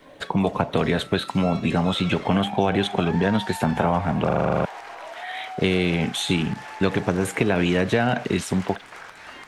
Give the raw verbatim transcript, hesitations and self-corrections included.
convocatorias, pues como digamos, si yo conozco varios colombianos que están trabajando. Eh, sí, lo que pasa es que la vida ya es un poco